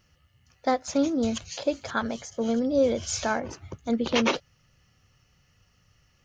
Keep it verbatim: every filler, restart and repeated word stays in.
That same year, Kid Komics eliminated its stars and became